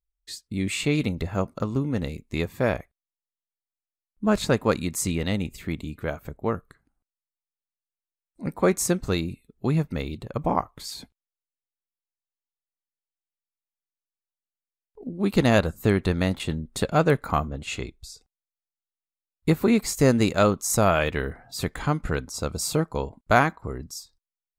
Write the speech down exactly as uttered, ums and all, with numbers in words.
use shading to help illuminate the effect, much like what you'd see in any three D graphic work. And quite simply, we have made a box. We can add a third dimension to other common shapes. If we extend the outside or circumference of a circle backwards,